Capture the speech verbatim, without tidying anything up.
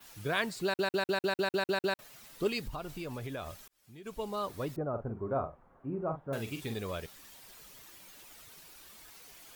Grand slam తొలి భారతీయ మహిళ నిరుపమ వైద్యనాథన్ కూడా ఈ రాష్ట్రానికి చెందినవారే.